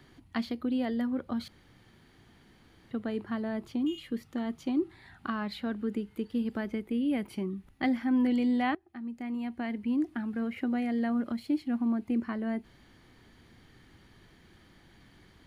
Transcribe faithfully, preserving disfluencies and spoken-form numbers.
আশা করি আল্লাহর সবাই ভালো আছেন, সুস্থ আছেন আর সর্বদিক থেকে হেফাজতেই আছেন। আলহামদুলিল্লাহ, আমি তানিয়া পারভিন। আমরাও সবাই আল্লাহর অশেষ রহমতে ভালো আছি।